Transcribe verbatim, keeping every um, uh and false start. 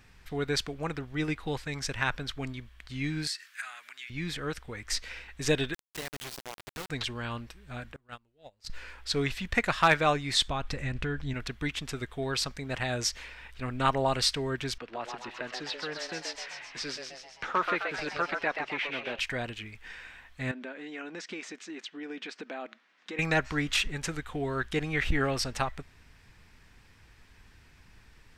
for this, but one of the really cool things that happens when you use uh, when you use earthquakes is that it damages a lot of buildings around uh, around the walls. So if you pick a high value spot to enter, you know, to breach into the core, something that has, you know, not a lot of storages but lots of defenses, for instance, this is perfect. This is a perfect application of that strategy. And uh, you know, in this case, it's it's really just about getting that breach into the core, getting your heroes on top of